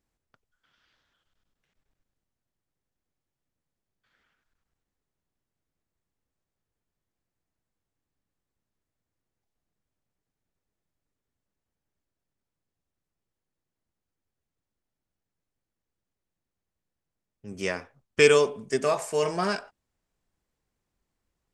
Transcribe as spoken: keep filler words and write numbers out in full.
Ya. Pero de todas formas,